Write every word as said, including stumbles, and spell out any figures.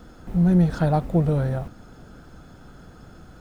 ไม่มีใครรักกูเลยอ่ะ